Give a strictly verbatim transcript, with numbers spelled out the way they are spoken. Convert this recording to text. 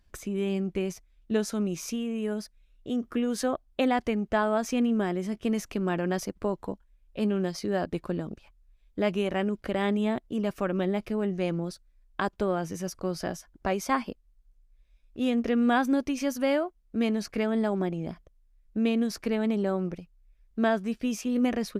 accidentes, los homicidios, incluso el atentado hacia animales a quienes quemaron hace poco en una ciudad de Colombia, la guerra en Ucrania y la forma en la que volvemos a todas esas cosas paisaje. Y entre más noticias veo, menos creo en la humanidad, menos creo en el hombre, más difícil me resulta